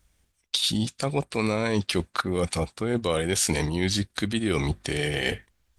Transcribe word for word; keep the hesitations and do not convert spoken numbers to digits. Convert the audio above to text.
聞いたことない曲は、例えばあれですね、ミュージックビデオ見て、